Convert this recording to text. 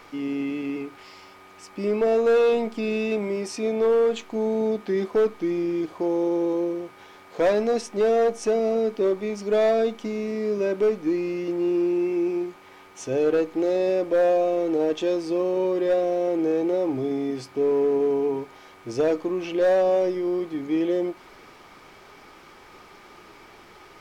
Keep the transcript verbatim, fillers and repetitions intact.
Спій, маленький мій синочку, тихо-тихо, хай не сняться тобі зграйки лебедині, серед неба, наче зоря ненамисто, закружляють вілем